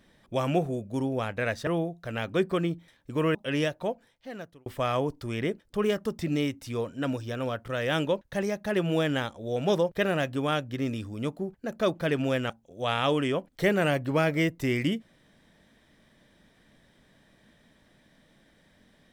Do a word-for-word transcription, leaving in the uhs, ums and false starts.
wa mũhunguru wa ndaraca kana ngoikoni igũrũ rĩako hena tũrũbaũ twĩrĩ tũrĩa tũtinĩtio na mũhiano wa triangle, karĩa karĩ mwena wa ũmotho kena rangi wa ngirini hunyũku na kau karĩ mwena wa ũrĩo kena rangi wa gĩtĩri.